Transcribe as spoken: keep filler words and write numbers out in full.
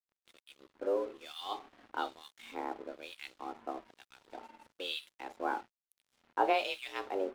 through your uh, vocabulary and also the speech as well. Okay, if you have any